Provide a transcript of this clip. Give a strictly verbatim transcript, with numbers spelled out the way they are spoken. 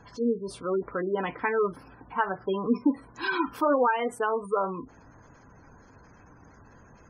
These are just really pretty, and I kind of have a thing for Y S Ls. Um,